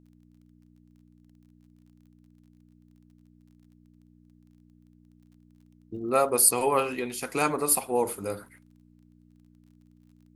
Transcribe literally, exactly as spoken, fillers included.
لا بس هو يعني شكلها مدرسة حوار في الآخر.